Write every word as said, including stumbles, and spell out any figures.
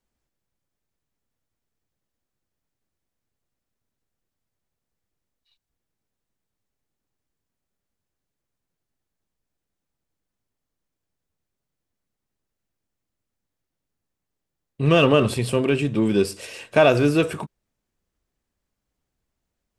Mano, mano, sem sombra de dúvidas. Cara, às vezes eu fico